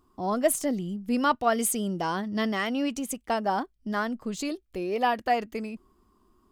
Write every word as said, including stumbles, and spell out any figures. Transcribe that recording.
ಆಗಸ್ಟಲ್ಲಿ ವಿಮಾ ಪಾಲಿಸಿಯಿಂದ ನನ್ ಅನ್ಯೂಇಟಿ ಸಿಕ್ಕಾಗ ನಾನ್ ಖುಷಿಲ್ ತೇಲಾಡ್ತಾ ಇರ್ತೀನಿ.